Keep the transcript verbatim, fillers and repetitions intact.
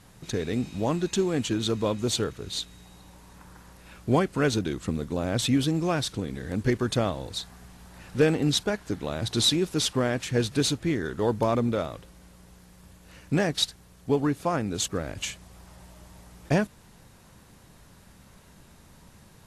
rotating one to two inches above the surface. Wipe residue from the glass using glass cleaner and paper towels. Then inspect the glass to see if the scratch has disappeared or bottomed out. Next, we'll refine the scratch. After